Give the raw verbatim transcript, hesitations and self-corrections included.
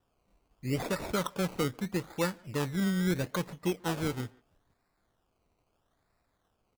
Les chercheurs conseillent toutefois d'en diminuer la quantité ingérée.